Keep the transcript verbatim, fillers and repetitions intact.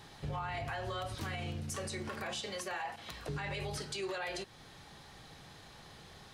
Why I love playing sensory percussion is that I'm able to do what I do